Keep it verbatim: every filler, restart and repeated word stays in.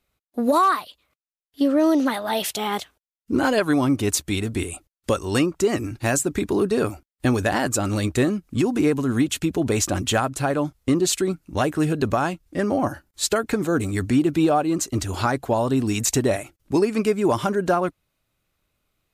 Why? You ruined my life, Dad. Not everyone gets B two B, but LinkedIn has the people who do. And with ads on LinkedIn, you'll be able to reach people based on job title, industry, likelihood to buy, and more. Start converting your B two B audience into high-quality leads today. We'll even give you a one hundred dollars...